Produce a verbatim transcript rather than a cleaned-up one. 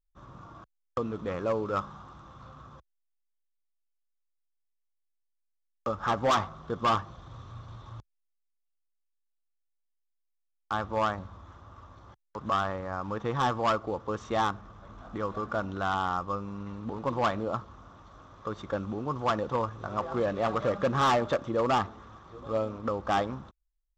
Không được để lâu được. Ờ, hai voi, tuyệt vời. Hai voi. Một bài mới thấy hai voi của Persian. Điều tôi cần là vâng bốn con voi nữa. Tôi chỉ cần bốn con voi nữa thôi là Ngọc Quyền em có thể cân hai trong trận thi đấu này. Vâng, đầu cánh.